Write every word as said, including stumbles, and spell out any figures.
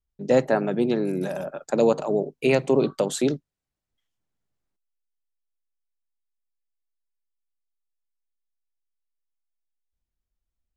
الداتا ما بين ال- كدوت، او ايه هي طرق التوصيل.